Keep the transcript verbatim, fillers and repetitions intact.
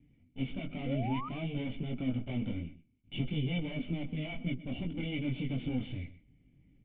इसका कारण है काम वासना का रूपांतरण, क्योंकि यह वासना अपने आप में बहुत बड़ी एनर्जी का सोर्स है।